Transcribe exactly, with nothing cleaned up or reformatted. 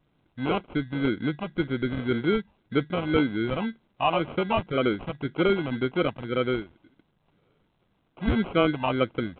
முப்பத்தி வெப்பநிலை உயரம் ஆனால் செவ்வாய்க்கிழமை சற்று குறைவு என்று கூறப்படுகிறது. குயின்ஸ்லாந்து மாநிலத்தில்